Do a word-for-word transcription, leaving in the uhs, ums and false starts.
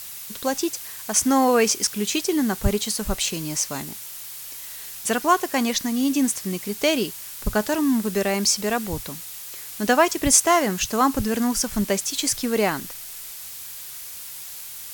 платить, основываясь исключительно на паре часов общения с вами. Зарплата, конечно, не единственный критерий, по которому мы выбираем себе работу. Но давайте представим, что вам подвернулся фантастический вариант.